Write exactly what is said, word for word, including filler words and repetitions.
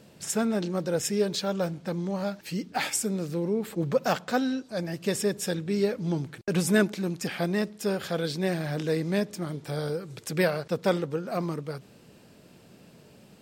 السنة المدرسية إن شاء الله نتموها في أحسن الظروف وبأقل انعكاسات سلبية ممكن. رزنامة الامتحانات خرجناها هالأيامات معناتها بطبيعة تطلب الأمر بعد